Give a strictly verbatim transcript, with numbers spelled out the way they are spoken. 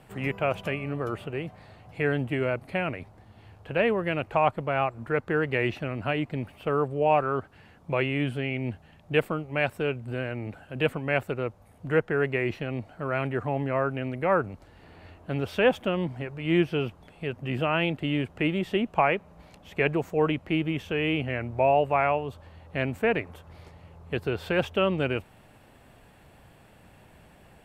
for Utah State University here in Juab County. Today we're going to talk about drip irrigation and how you can conserve water by using different method than a different method of drip irrigation around your home yard and in the garden. And the system it uses is designed to use P V C pipe, Schedule forty P V C, and ball valves and fittings. It's a system that is